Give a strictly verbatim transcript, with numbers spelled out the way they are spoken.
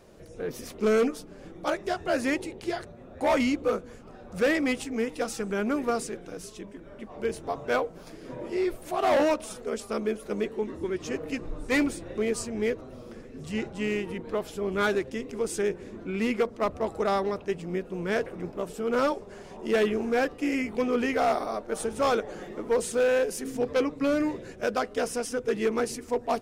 esses planos, para que apresente que a coíba veementemente a Assembleia não vai aceitar esse tipo de, desse papel, e fora outros, nós sabemos também comprometidos, que temos conhecimento de, de, de profissionais aqui, que você liga para procurar um atendimento médico de um profissional, e aí um médico que quando liga a pessoa diz, olha, você se for pelo plano é daqui a sessenta dias, mas se for